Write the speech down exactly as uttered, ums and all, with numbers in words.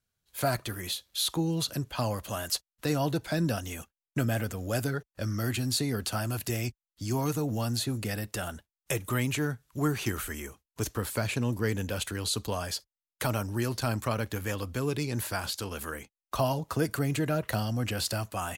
Factories, schools, and power plants, they all depend on you. No matter the weather, emergency, or time of day, you're the ones who get it done. At Grainger, we're here for you with professional-grade industrial supplies. Count on real-time product availability and fast delivery. Call, click Grainger dot com, or just stop by.